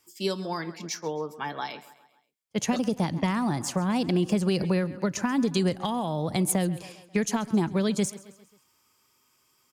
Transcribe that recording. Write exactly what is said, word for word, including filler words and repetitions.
feel more in control of my life. To try to get that balance, right? I mean, because we, we're we're trying to do it all, and so you're talking about really just